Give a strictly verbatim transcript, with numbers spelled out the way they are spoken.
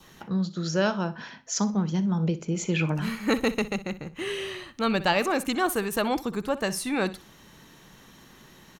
onze douze heures, heu, sans qu'on vienne m'embêter ces jours-là. Non, mais tu as raison et ce qui est bien, ça v ça montre que toi, tu assumes, heu,